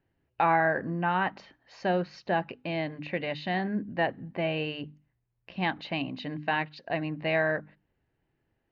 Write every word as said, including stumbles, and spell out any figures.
are not so stuck in tradition that they can't change. In fact, I mean, they're